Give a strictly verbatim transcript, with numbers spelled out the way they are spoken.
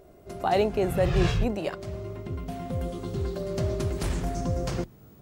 Firing के जरिए ही दिया।